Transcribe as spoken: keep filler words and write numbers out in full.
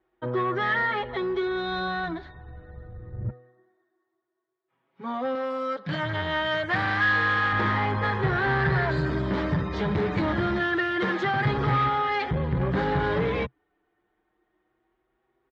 Cô gái anh đương một lần ai ta thương chẳng thể yêu thương người bên em cho đến cuối.